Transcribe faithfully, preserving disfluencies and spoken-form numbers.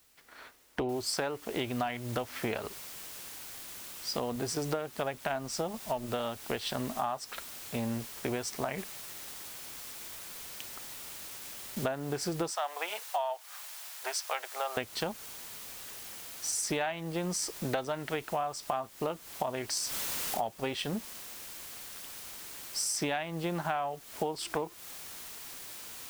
to self-ignite the fuel. So this is the correct answer of the question asked in previous slide. Then this is the summary of this particular lecture. C I engines doesn't require spark plug for its operation. C I engine have four stroke